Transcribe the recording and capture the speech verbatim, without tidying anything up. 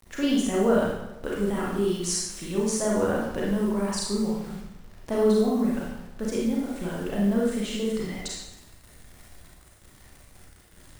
Trees there were, but without leaves. Fields there were, but no grass grew on them. There was one river, but it never flowed, and no fish lived in it.